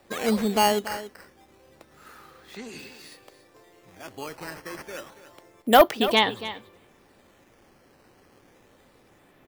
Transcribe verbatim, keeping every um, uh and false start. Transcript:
in zijn buik. Jeez. That boy can't stay still. Nope, he can't.